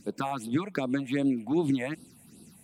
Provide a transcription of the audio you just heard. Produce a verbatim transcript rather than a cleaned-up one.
Ta zbiórka będzie głównie